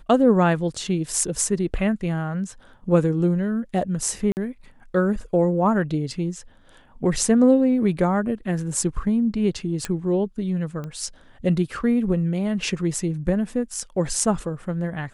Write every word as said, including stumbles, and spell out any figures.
Other rival chiefs of city pantheons, whether lunar, atmospheric, earth, or water deities, were similarly regarded as the supreme deities who ruled the universe and decreed when man should receive benefits or suffer from their actions.